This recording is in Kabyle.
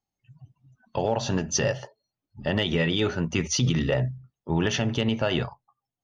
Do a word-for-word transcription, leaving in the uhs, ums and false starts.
Ɣur-s nettat, anagar yiwet n tidet i yellan, ulac amkan i tayeḍ.